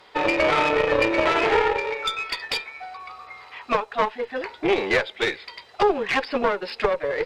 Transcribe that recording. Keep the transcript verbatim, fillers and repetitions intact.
More coffee, Philip? Mm, yes, please. Oh, have some more of the strawberries.